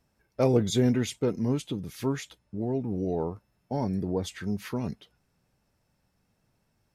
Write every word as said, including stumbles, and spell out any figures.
Alexander spent most of the First World War on the Western Front.